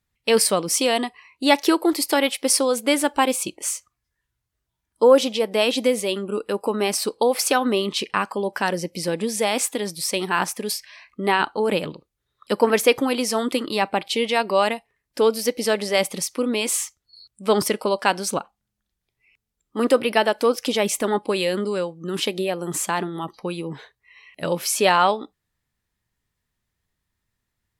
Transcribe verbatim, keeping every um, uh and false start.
Eu sou a Luciana e aqui eu conto história de pessoas desaparecidas. Hoje, dia dez de dezembro, eu começo oficialmente a colocar os episódios extras do Sem Rastros na Orelo. Eu conversei com eles ontem e a partir de agora, todos os episódios extras por mês vão ser colocados lá. Muito obrigada a todos que já estão apoiando, eu não cheguei a lançar um apoio é, oficial.